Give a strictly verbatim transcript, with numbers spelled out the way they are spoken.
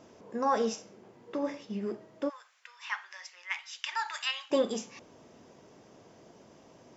no, it's too you too too helpless. Like she cannot do anything. Is